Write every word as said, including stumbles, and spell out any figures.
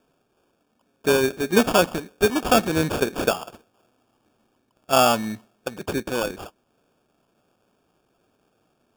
The, it looks like a, it looks like an insert start um, of the two pillows.